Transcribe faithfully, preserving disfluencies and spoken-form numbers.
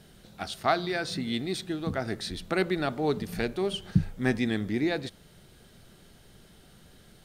ασφάλειας, υγιεινής και ούτω καθεξής. Πρέπει να πω ότι φέτος με την εμπειρία της